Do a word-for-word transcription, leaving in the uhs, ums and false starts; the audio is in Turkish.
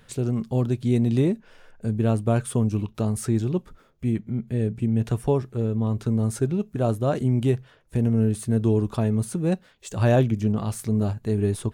Oradaki yeniliği biraz Bergsonculuktan sıyrılıp bir bir metafor mantığından sıyrılıp biraz daha imge fenomenolojisine doğru kayması ve işte hayal gücünü aslında devreye sok.